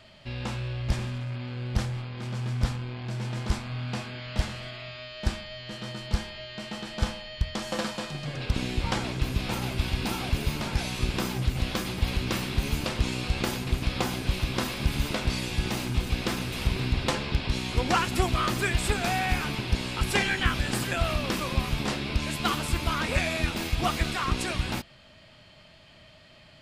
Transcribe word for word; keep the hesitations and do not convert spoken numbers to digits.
Walking down to